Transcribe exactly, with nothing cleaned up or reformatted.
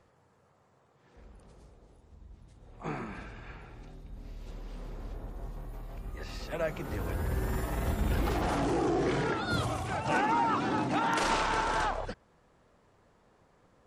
You said I could do it.